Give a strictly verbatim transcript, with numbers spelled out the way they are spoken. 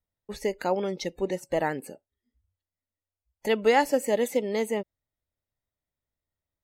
ca un început de speranță. Trebuia să se resemneze